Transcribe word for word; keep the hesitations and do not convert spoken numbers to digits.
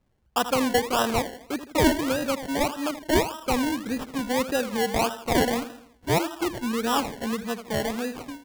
अपन देशानं उत्तर में रचनात्मकता कमी दृष्टिगोचर होबाक कारण हम किछु निराश अनुभव कऽ रहल छी।